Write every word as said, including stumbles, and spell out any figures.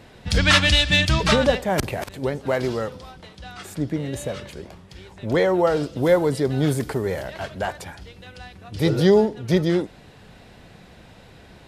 During that time, Kat, when, while you were sleeping in the cemetery, where was where was your music career at that time? Did you did you